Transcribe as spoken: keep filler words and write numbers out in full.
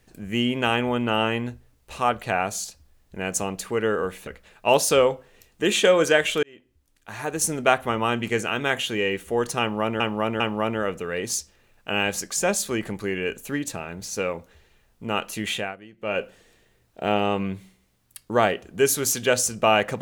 the nine one nine podcast, and that's on Twitter or Facebook. Also, this show is actually, I had this in the back of my mind because I'm actually a four-time runner. I'm runner. I'm runner of the race, and I've successfully completed it three times, so not too shabby. But um, right, this was suggested by a couple